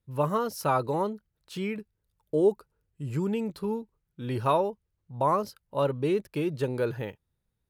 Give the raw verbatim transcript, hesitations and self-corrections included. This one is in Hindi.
वहाँ सागौन, चीड़, ओक, यूनिंगथू, लिहाओ, बांस और बेंत के जंगल हैं।